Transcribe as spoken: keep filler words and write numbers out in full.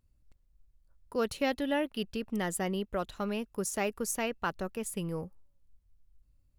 কঠীয়া তোলাৰ কিটিপ নাজানি প্ৰথমে কোঁচাই কোঁচাই পাতকে ছিঙো